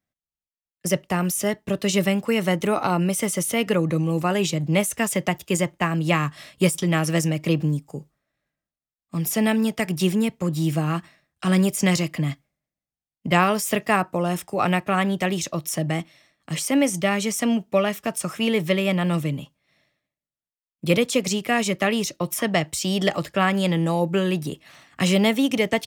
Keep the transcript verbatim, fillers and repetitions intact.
Zeptám se, protože venku je vedro a my se se ségrou domlouvali, že dneska se taťky zeptám já, jestli nás vezme k rybníku. On se na mě tak divně podívá, ale nic neřekne. Dál srká polévku a naklání talíř od sebe, až se mi zdá, že se mu polévka co chvíli vylije na noviny. Dědeček říká, že talíř od sebe při jídle odklání jen nobl lidi a že neví, kde taťka